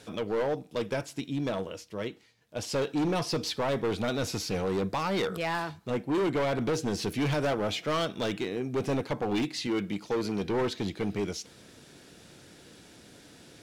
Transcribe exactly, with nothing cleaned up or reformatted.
in the world, like that's the email list, right? A su- email subscriber is not necessarily a buyer. Yeah. Like we would go out of business. If you had that restaurant, like within a couple of weeks, you would be closing the doors because you couldn't pay the